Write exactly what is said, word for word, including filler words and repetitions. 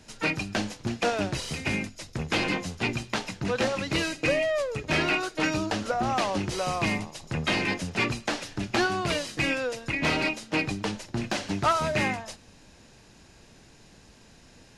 Whatever you do, do, do, Lord, Lord, do it good. Oh yeah.